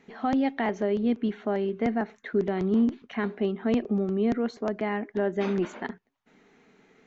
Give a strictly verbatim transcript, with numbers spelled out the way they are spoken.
توضیحهای قضایی بیفایده و طولانی، کمپینهای عمومی رسواگر لازم نیستند.